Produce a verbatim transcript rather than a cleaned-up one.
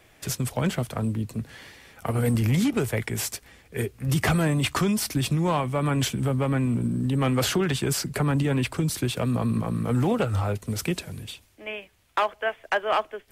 das eine Freundschaft anbieten. Aber wenn die Liebe weg ist, die kann man ja nicht künstlich, nur weil man, weil man jemandem was schuldig ist, kann man die ja nicht künstlich am, am, am Lodern halten. Das geht ja nicht. Nee, auch das, also auch das